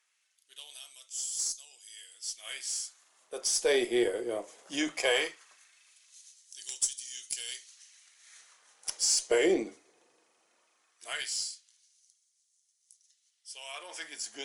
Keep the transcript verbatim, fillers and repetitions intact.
We don't have much snow here. It's nice. Let's stay here. Yeah. U K. They go to the U K. Spain. Nice. So I don't think it's good.